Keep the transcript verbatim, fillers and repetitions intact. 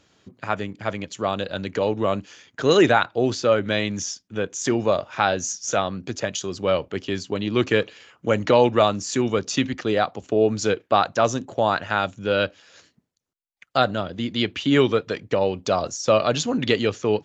having having its run and the gold run. Clearly that also means that silver has some potential as well, because when you look at when gold runs, silver typically outperforms it, but doesn't quite have the I don't know, the, the appeal that, that gold does. So I just wanted to get your thought